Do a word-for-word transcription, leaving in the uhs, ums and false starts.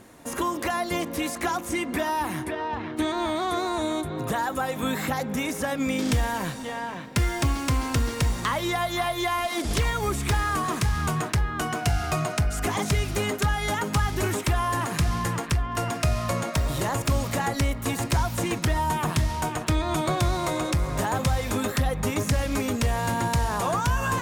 Сколько лет искал тебя, м-м-м, давай выходи за меня. Ай-яй-яй-яй, девушка, скажи, где твоя подружка? Я сколько лет искал тебя, м-м-м, давай выходи за меня.